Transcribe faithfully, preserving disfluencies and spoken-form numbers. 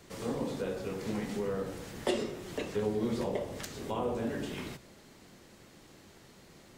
thermostat to the point where they'll lose a lot of energy.